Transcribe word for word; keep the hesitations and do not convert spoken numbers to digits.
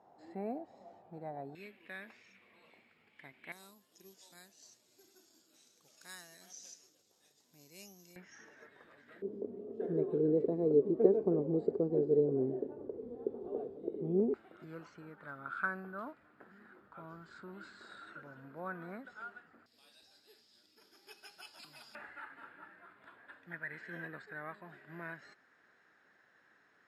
Entonces, mira, galletas, cacao, trufas, cocadas, merengues. Mira qué lindas estas galletitas con los músicos de Bremen. ¿Mm? Y él sigue trabajando con sus bombones. Me parece uno de los trabajos más